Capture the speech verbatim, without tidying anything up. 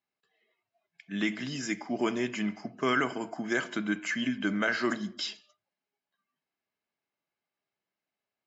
L'église est couronnée d'une coupole recouverte de tuiles de majolique.